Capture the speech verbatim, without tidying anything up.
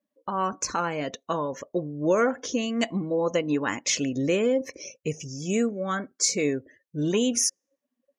are tired of working more than you actually live, if you want to leave